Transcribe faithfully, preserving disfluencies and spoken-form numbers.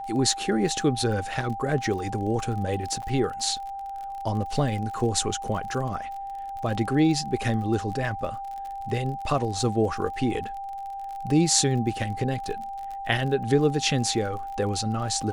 It was curious to observe how gradually the water made its appearance. On the plain the course was quite dry. By degrees it became a little damper. Then puddles of water appeared. These soon became connected, and at Villa Vicencio there was a nice little